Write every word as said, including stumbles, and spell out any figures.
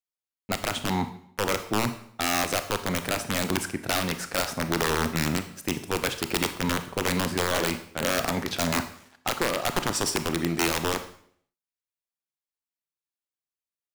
na prašnom povrchu a za plotom je krásny anglický trávnik s krásnou budovou. Mm-hmm. Z tých dvoch ešte, keď ich kolonizovali uh, Angličania. Ako, ako často ste boli v Indii, alebo